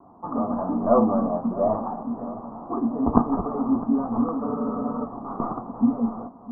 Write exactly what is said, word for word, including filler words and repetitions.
Don't have no money after that.